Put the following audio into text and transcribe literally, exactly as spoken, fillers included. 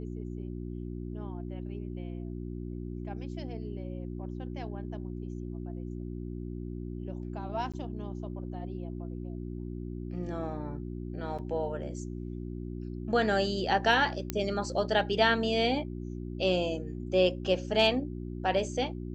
Sí, sí, sí. No, terrible. El camello es el, eh, por suerte aguanta muchísimo, parece. Los caballos no soportarían, por ejemplo. No, no, pobres. Bueno, y acá tenemos otra pirámide eh, de Kefren, parece,